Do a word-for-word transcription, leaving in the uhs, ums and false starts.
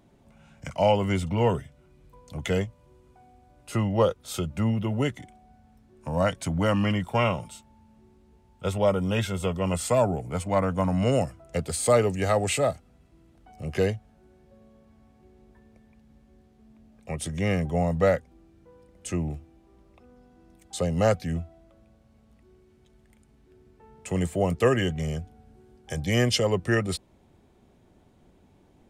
and all of his glory, okay? To what? Subdue the wicked, all right? To wear many crowns. That's why the nations are going to sorrow. That's why they're going to mourn at the sight of Yahushua, okay? Once again, going back to Saint Matthew twenty-four and thirty again, and then shall appear the